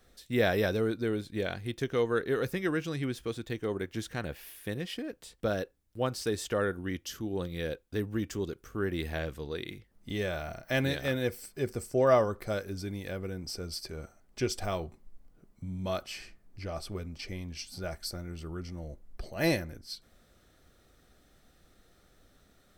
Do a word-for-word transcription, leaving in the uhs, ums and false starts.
Yeah, yeah, there was, there was, yeah, he took over. I think originally he was supposed to take over to just kind of finish it, but once they started retooling it, they retooled it pretty heavily. Yeah, and yeah. It, and if if the four-hour cut is any evidence as to just how much Joss Whedon changed Zack Snyder's original plan, it's